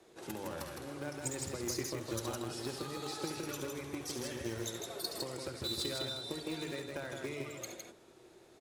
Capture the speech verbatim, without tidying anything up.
That missed by Isipan Jamanas. Just an illustration of the way things went here for Santa Lucia for nearly the entire game.